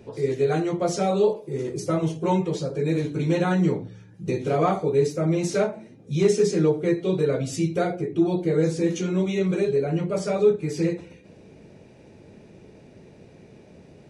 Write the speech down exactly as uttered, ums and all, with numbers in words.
eh, del año pasado. Eh, estamos prontos a tener el primer año de trabajo de esta mesa y ese es el objeto de la visita que tuvo que haberse hecho en noviembre del año pasado y que se